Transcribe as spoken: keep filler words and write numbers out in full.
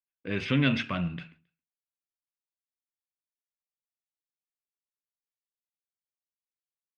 Äh, ist schon ganz spannend.